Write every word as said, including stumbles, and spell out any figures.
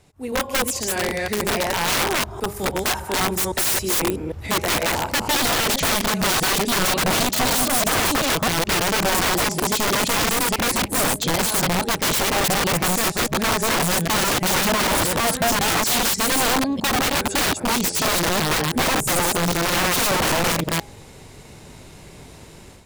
We want kids to know who they are before the platforms will tell you who they are.